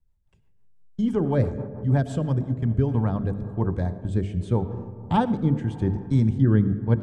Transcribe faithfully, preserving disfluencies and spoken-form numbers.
Either way, you have someone that you can build around at the quarterback position. So I'm interested in hearing what